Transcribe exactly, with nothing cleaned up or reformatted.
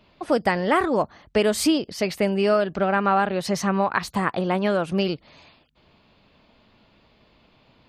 No fue tan largo, pero sí se extendió el programa Barrio Sésamo hasta el año dos mil.